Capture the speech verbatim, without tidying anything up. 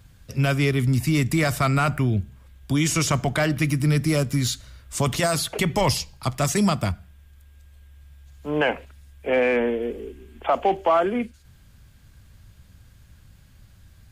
να διερευνηθεί η αιτία θανάτου που ίσως αποκάλυπτε και την αιτία της φωτιάς, και πώς, από τα θύματα? Ναι, ε, θα πω πάλι